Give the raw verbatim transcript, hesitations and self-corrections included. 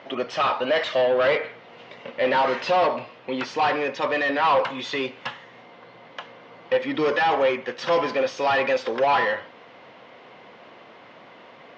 through the top, the next hole, right? And now the tub, when you're sliding the tub in and out, you see, if you do it that way, the tub is going to slide against the wire.